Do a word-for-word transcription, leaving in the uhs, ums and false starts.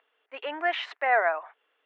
The English sparrow.